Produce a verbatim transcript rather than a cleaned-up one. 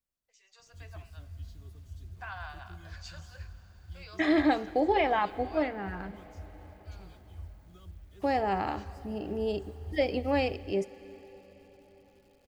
其实就是非常的大啦，就是就有不会啦，不会啦，会啦。你你是因为也